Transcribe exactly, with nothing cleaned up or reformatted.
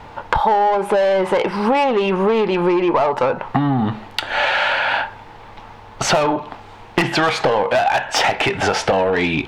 pauses. It's really, really, really well done. Mm. So, is there a story? I take it there's a story